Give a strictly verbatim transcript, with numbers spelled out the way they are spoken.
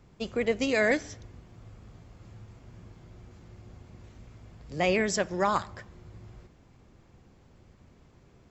Secret of the Earth, Layers of Rock.